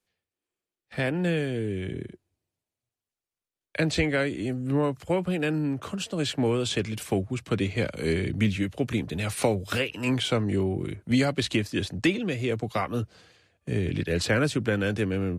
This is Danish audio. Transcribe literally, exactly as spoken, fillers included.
Han, øh, han tænker, vi må prøve på en eller anden kunstnerisk måde at sætte lidt fokus på det her øh, miljøproblem, den her forurening, som jo øh, vi har beskæftiget os en del med her i programmet. Øh, lidt alternativt blandt andet det med, at man